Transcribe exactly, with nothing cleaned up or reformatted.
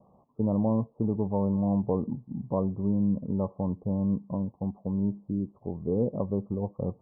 Finalement, c'est le gouvernement Baldwin-Lafontaine, un compromis s'y trouvait avec l'O R F